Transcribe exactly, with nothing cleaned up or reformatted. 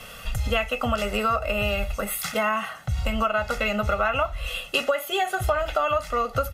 ya que como les digo, eh, pues ya tengo rato queriendo probarlo. Y pues sí, esos fueron todos los productos